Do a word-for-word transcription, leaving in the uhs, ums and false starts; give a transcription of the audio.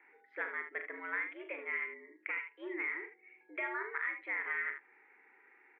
Selamat bertemu lagi dengan Kak Ina dalam acara